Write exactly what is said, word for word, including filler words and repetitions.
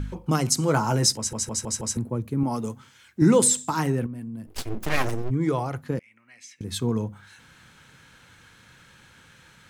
Miles Morales possa, possa, possa in qualche modo lo Spider-Man centrale di New York e non essere solo